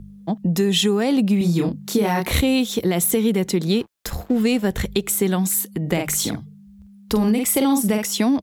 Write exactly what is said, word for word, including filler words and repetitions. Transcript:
de Joël Guyon, qui a créé la série d'ateliers « Trouvez votre excellence d'action ». Ton excellence d'action